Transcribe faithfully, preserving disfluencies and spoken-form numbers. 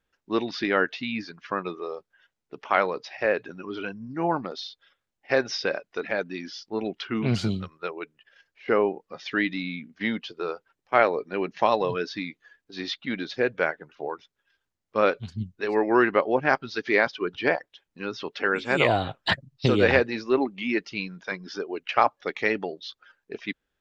little C R Ts in front of the, the pilot's head, and it was an enormous headset that had these little tubes mm-hmm. in them that would show a three D view to the pilot, and they would follow as he as he skewed his head back and forth. But mm-hmm. they were worried about what happens if he has to eject. You know, this will tear his head yeah. off. So yeah. they had these little guillotine things that would chop the cables if he